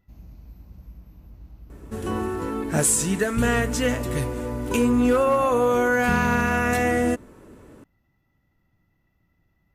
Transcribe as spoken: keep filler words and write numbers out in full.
I see the magic in your eyes.